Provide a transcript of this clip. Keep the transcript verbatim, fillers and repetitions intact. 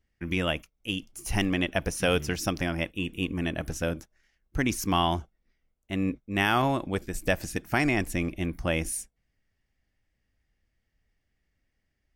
It'd be like eight, ten minute episodes mm-hmm. or something like that, eight, eight minute episodes. Pretty small. And now with this deficit financing in place,